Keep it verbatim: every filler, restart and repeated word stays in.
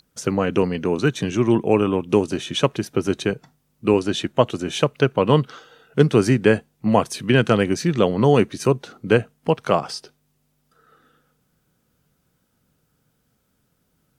șase mai două mii douăzeci, în jurul orelor douăzeci și șaptesprezece, douăzeci și patruzeci și șapte, pardon, într-o zi de marți. Bine te-am regăsit la un nou episod de podcast.